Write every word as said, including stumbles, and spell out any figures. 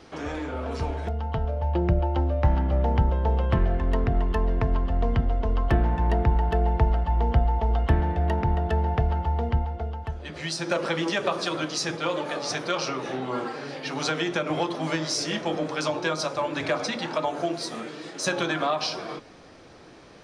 Et puis cet après-midi, à partir de dix-sept heures, donc à dix-sept heures, je vous, je vous invite à nous retrouver ici pour vous présenter un certain nombre des quartiers qui prennent en compte cette démarche.